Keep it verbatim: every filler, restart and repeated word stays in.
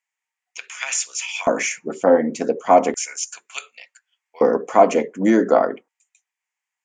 The press was harsh, referring to the projects as Kaputnik, or Project Rearguard.